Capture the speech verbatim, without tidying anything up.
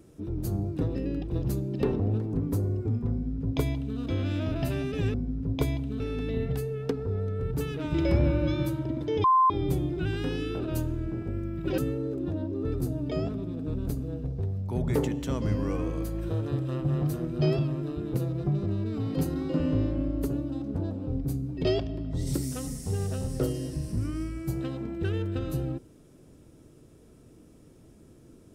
Go get your tummy rubbed.